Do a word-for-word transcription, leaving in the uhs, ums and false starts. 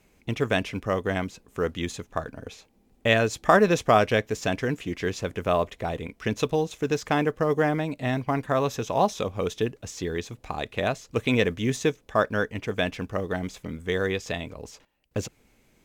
intervention programs for abusive partners. As part of this project, the Center and Futures have developed guiding principles for this kind of programming, and Juan Carlos has also hosted a series of podcasts looking at abusive partner intervention programs from various angles. As